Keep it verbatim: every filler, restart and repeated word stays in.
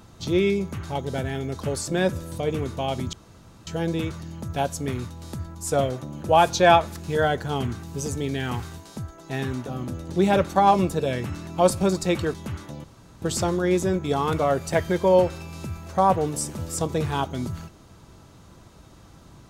G, talk about Anna Nicole Smith fighting with Bobby Trendy. That's me. So watch out, here I come. This is me now. And um, we had a problem today. I was supposed to take your, for some reason, beyond our technical problems, something happened.